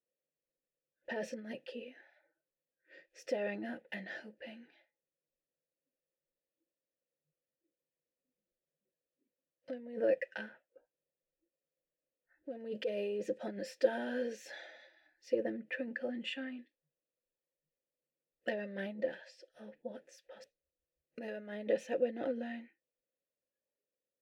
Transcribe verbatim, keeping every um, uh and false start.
person like you, staring up and hoping. When we look up, when we gaze upon the stars, see them twinkle and shine, they remind us of what's possible. They remind us that we're not alone,